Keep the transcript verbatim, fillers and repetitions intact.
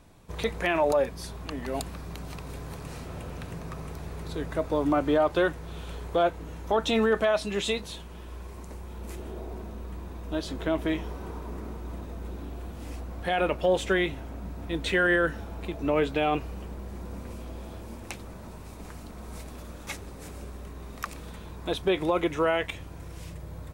kick panel lights. There you go. See, a couple of them might be out there. But fourteen rear passenger seats. Nice and comfy. Padded upholstery. Interior. Keep the noise down. Nice big luggage rack.